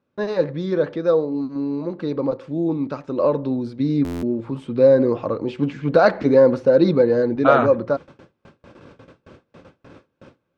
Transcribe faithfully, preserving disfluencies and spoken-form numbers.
صينية كبيرة كده، وممكن يبقى مدفون تحت الأرض، وزبيب وفول سوداني وحر... مش مش متأكد يعني، بس تقريبا يعني دي الأجواء اه بتاعته.